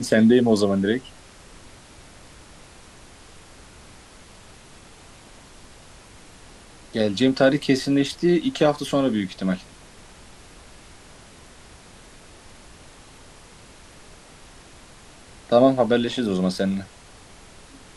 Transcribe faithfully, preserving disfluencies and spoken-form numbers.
Sendeyim o zaman direkt. Geleceğim tarih kesinleşti. iki hafta sonra büyük ihtimal. Tamam, haberleşiriz o zaman seninle.